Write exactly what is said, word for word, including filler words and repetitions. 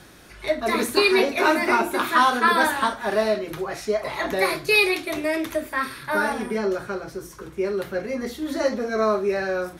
بتحكي لك انت سحار اللي بسحر ارانب واشياء وحبايب. بتحكي لك ان انت سحار. طيب يلا خلص اسكت، يلا فرينا شو جايبه يا رابيا.